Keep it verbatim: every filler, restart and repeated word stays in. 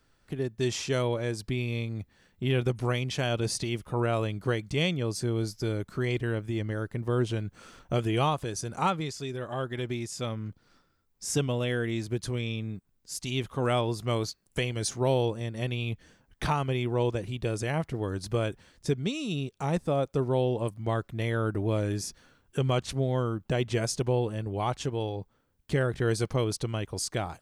marketed this show as being, you know, the brainchild of Steve Carell and Greg Daniels, who is the creator of the American version of The Office. And obviously there are going to be some similarities between Steve Carell's most famous role and any comedy role that he does afterwards. But to me, I thought the role of Mark Naird was a much more digestible and watchable character as opposed to Michael Scott.